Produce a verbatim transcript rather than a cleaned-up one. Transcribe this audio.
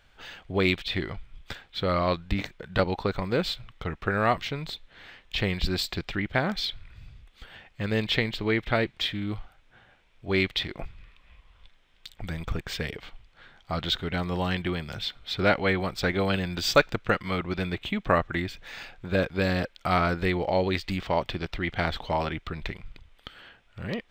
wave two. So I'll double click on this, go to printer options, change this to three pass, and then change the wave type to wave two. Then click save. I'll just go down the line doing this. So that way, once I go in and select the print mode within the Q properties, that, that uh, they will always default to the three pass quality printing. All right.